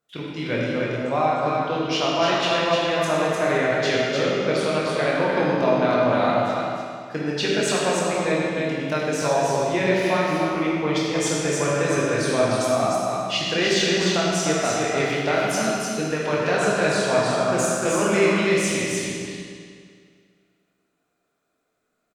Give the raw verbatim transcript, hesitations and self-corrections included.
Constructive, adică cumva când totuși apare cineva în viața lor care îi acceptă, persoana pe care nu o căutau neapărat, când începe să facă pic de intimitate sau apropiere, fac lucruri inconștient să depărteze persoana asta și trăiesc și în anxietate. Evitați, îndepărtează persoana că lor le e bine simți.